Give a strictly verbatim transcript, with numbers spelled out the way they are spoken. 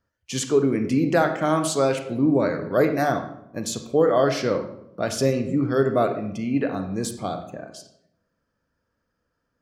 Just go to Indeed.com slash Blue Wire right now and support our show by saying you heard about Indeed on this podcast.